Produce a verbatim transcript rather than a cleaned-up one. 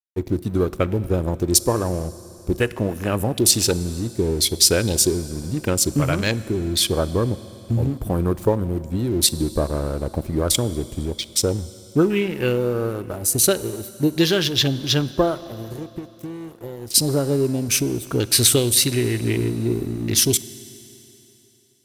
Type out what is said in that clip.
avec le titre de votre album, Réinventer l'espoir, là, on, peut-être qu'on réinvente aussi sa musique euh, sur scène. C'est, vous le dites, hein, c'est pas mm-hmm. la même que sur album. Mm-hmm. On prend une autre forme, une autre vie aussi de par euh, la configuration. Vous êtes plusieurs sur scène. Oui, oui, euh, bah, c'est ça. Déjà, j'aime, j'aime pas répéter euh, sans arrêt les mêmes choses, quoi. Que ce soit aussi les, les, les, les choses